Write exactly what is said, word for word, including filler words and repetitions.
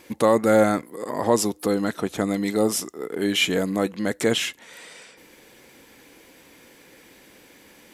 de hazudta meg, hogyha nem igaz, ő is ilyen nagy mekes.